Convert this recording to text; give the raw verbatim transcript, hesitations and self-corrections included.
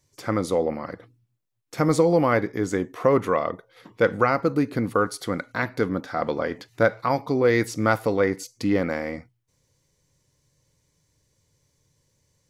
temozolomide. Temozolomide is a prodrug that rapidly converts to an active metabolite that alkylates, methylates D N A.